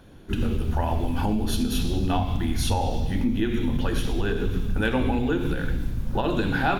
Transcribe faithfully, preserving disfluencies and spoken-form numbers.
of the problem. Homelessness will not be solved. You can give them a place to live, and they don't want to live there. A lot of them have